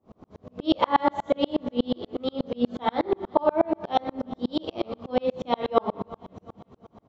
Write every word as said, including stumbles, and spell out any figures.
Sri Nivisan, Khor Kan Gee, and Koeh Sia Yong.